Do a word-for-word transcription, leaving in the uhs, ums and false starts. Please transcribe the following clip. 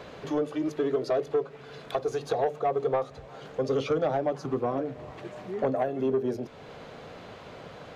Kultur- und Friedensbewegung Salzburg hat es sich zur Aufgabe gemacht, unsere schöne Heimat zu bewahren und allen Lebewesen